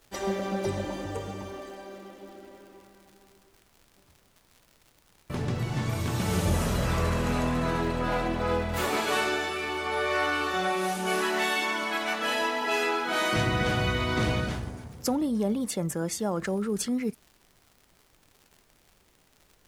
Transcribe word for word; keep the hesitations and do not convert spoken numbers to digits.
总理严厉谴责西澳洲入侵日。